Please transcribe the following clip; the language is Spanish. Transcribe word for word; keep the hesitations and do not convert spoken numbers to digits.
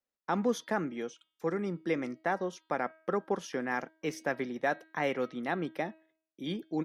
Ambos cambios fueron implementados para proporcionar estabilidad aerodinámica y un